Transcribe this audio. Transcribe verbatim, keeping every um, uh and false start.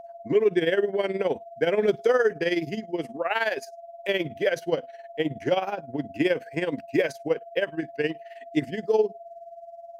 Little did everyone know that on the third day he was rise. And guess what? And God would give him, guess what, everything. If you go